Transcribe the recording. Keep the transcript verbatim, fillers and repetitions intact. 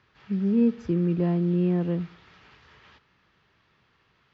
дети миллионеры